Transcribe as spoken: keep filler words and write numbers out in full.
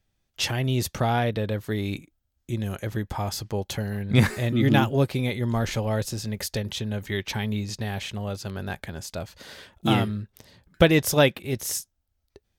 Chinese pride at every, you know, every possible turn. And you're not looking at your martial arts as an extension of your Chinese nationalism and that kind of stuff. Yeah. Um, but it's like, it's,